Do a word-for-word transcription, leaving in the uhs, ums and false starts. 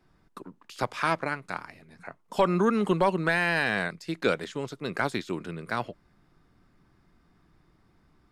สภาพร่างกายนะครับคนรุ่นคุณพ่อคุณแม่ที่เกิดในช่วงสักหนึ่งพันเก้าร้อยสี่สิบถึงหนึ่งพันเก้าร้อยหกสิบ